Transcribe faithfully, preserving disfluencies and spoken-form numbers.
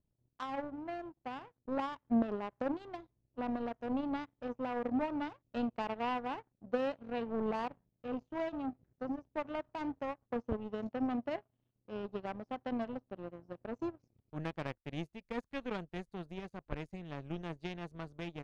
aumenta la melatonina. La melatonina es la hormona encargada de regular el sueño. Entonces, por lo tanto, pues evidentemente eh, llegamos a tener los periodos depresivos. Una característica es que durante estos días aparecen las lunas llenas más bellas